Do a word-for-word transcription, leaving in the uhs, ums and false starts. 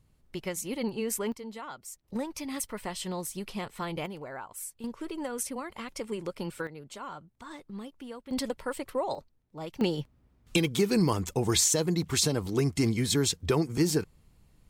Because you didn't use LinkedIn Jobs. LinkedIn has professionals you can't find anywhere else, including those who aren't actively looking for a new job, but might be open to the perfect role, like me. In a given month, over seventy percent of LinkedIn users don't visit.